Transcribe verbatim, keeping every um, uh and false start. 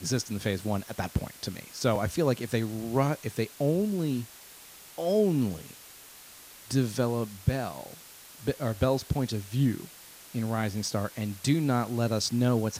exist in the phase one at that point to me. So I feel like if they ru- if they only only develop Bell or Bell's point of view in Rising Star and do not let us know what's